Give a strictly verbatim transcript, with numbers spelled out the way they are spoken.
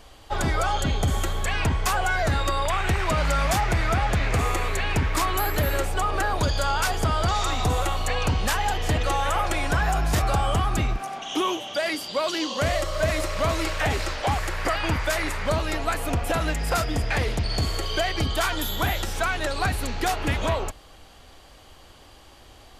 Rolly, red face, rolly, ayy. Purple face, rolly like some Teletubbies, ayy. Baby diamonds wet, shining like some guppies, whoa.